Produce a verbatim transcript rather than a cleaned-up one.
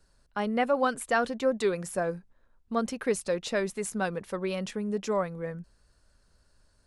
I never once doubted your doing so. Monte Cristo chose this moment for re-entering the drawing-room.